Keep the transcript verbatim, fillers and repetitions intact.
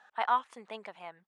I often think of him,